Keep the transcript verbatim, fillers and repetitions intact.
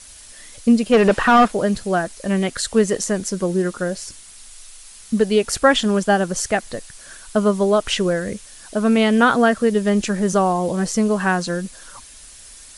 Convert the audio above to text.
indicated a powerful intellect and an exquisite sense of the ludicrous. But the expression was that of a skeptic, of a voluptuary, of a man not likely to venture his all on a single hazard,